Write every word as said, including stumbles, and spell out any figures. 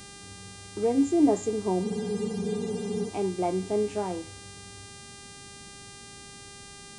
Renci Nursing Home and Blenfen Drive.